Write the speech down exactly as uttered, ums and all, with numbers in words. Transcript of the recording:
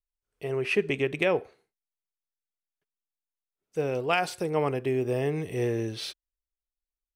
and we should be good to go. The last thing I want to do then is